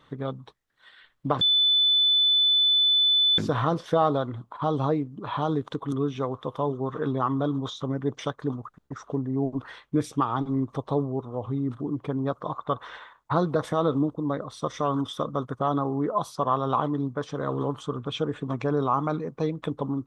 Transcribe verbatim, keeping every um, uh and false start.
بجد. بس هل فعلا هل هي هل التكنولوجيا والتطور اللي عمال مستمر بشكل مختلف كل يوم، نسمع عن تطور رهيب وإمكانيات أكتر، هل ده فعلا ممكن ما يأثرش على المستقبل بتاعنا ويأثر على العامل البشري أو العنصر البشري في مجال العمل؟ أنت يمكن طب